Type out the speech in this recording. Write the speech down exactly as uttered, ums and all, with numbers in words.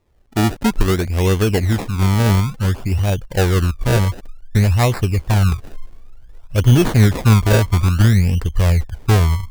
It is stipulated, however, that he should remain, as he had already passed, in the house of the founder, a condition which seemed likely to bring the enterprise to failure.